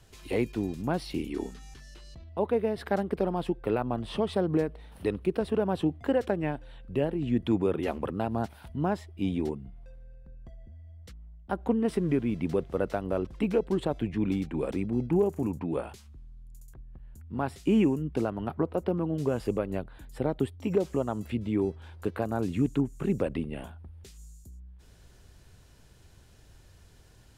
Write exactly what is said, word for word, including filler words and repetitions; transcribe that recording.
yaitu Museum. Oke guys, sekarang kita udah masuk ke laman Social Blade dan kita sudah masuk ke datanya dari YouTuber yang bernama Mas Iyun. Akunnya sendiri dibuat pada tanggal tiga puluh satu Juli dua ribu dua puluh dua. Mas Iyun telah mengupload atau mengunggah sebanyak seratus tiga puluh enam video ke kanal YouTube pribadinya.